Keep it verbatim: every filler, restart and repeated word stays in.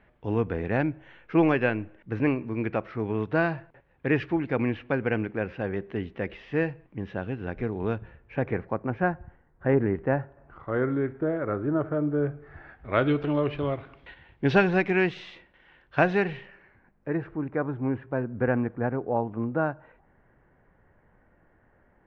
Олы бәйрәм. Шулыңайдан безнең бүгенге тапшыруыбызда Республика муниципаль берәмлекләр советы җитәкчесе Минсагыйд Закир улы Шакиров катнаша. Хәерле иртә. Хәерле иртә, Разин әфәнде, радио тыңлаучылар. Минсагыйд Закирович, хәзер республикабыз муниципаль берәмлекләре алдында